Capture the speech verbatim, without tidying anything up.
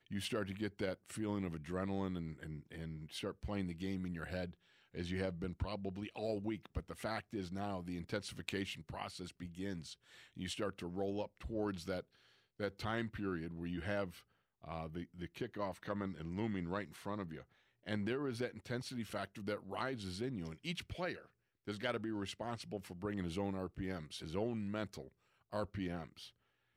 you start to get that feeling of adrenaline and, and, and start playing the game in your head as you have been probably all week. But the fact is now the intensification process begins. You start to roll up towards that that time period where you have uh, the, the kickoff coming and looming right in front of you. And there is that intensity factor that rises in you. And each player has got to be responsible for bringing his own R P Ms, his own mental R P Ms.